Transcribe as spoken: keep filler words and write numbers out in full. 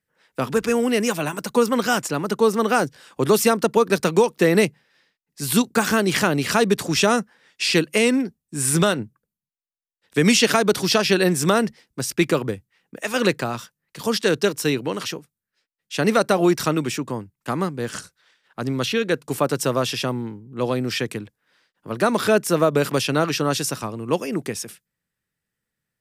והרבה פעמים אומרים לי, אני, אבל למה אתה כל הזמן רץ? למה אתה כל הזמן רץ? עוד לא סיימת פרויקט, לך תרגור, תהנה. זו, ככה אני חי, אני חי בתחושה של אין זמן. ומי שחי בתחושה של אין זמן, מספיק הרבה. מעבר לכך, ככל שאתה יותר צעיר, בוא נחשוב. שאני ואתה רואי התחלנו בשוק ההון. כמה? בערך. אני משאיר את תקופת הצבא ששם לא ראינו שקל. אבל גם אחרי הצבא, בערך בשנה הראשונה ששכרנו, לא ראינו כסף.